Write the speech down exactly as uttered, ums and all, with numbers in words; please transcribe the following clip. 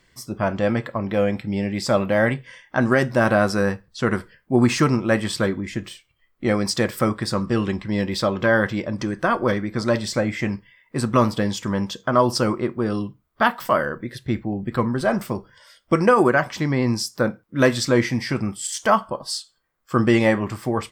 the pandemic, ongoing community solidarity, and read that as a sort of, well, we shouldn't legislate, we should, you know, instead focus on building community solidarity and do it that way, because legislation is a blunt instrument, and also it will backfire because people will become resentful. But no, it actually means that legislation shouldn't stop us from being able to force